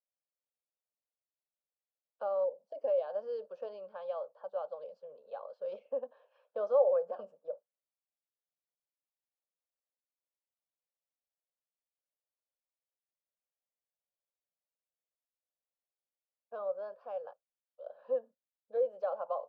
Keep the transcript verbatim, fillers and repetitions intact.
呃，是可以啊，但是不确定他要他抓的重点是不是你要的，所以有时候我会这样子用。但我真的太懒了，就一直叫他帮我